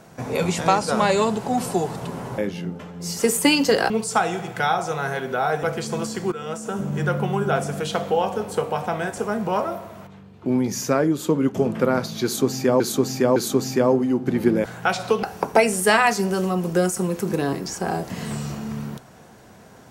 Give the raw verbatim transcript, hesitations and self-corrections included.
É o espaço é, maior do conforto. Você sente... Todo mundo saiu de casa, na realidade, a questão da segurança e da comodidade. Você fecha a porta do seu apartamento, você vai embora. Um ensaio sobre o contraste social, social, social e o privilégio. Acho que todo... A paisagem dando uma mudança muito grande, sabe?